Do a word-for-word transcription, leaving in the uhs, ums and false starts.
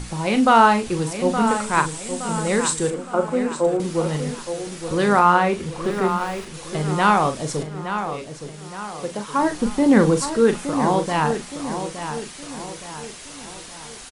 By and by, it was opened a crack, and there stood an ugly old woman, blear-eyed and crooked and gnarled as a gnarled as a gnarled. But the heart within her was good for all that. For all that. For all that.